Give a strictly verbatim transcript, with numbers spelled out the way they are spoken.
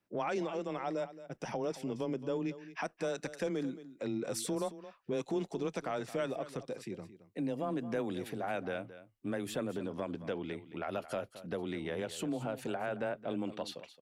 وعين أيضا على التحولات في النظام الدولي حتى تكتمل الصورة ويكون قدرتك على الفعل أكثر تأثيرا. النظام الدولي في العادة ما يسمى بالنظام الدولي والعلاقات الدولية يرسمها في العادة المنتصر.